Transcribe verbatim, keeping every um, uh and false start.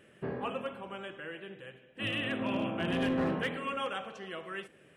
All of them commonly buried and dead. Hee-haw, Benedict, they grew an old apple tree over his...